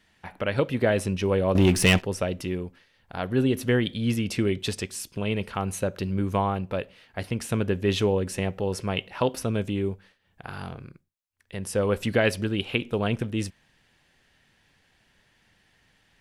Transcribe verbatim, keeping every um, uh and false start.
But I hope you guys enjoy all the examples I do. Uh, really, it's very easy to just explain a concept and move on, but I think some of the visual examples might help some of you. Um, and so if you guys really hate the length of these